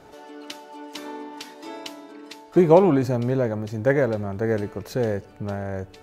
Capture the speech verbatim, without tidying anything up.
Kõige olulisem, millega me siin tegeleme, on tegelikult see, et me